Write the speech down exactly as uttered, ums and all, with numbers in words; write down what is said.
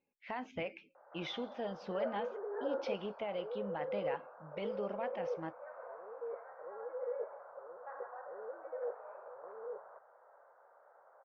Hansek izutzen zuenaz hitz egitearekin batera beldur bat asmatu.